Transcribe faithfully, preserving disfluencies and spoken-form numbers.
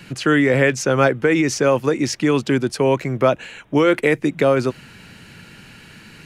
through your head. So, mate, be yourself. Let your skills do the talking, but work ethic goes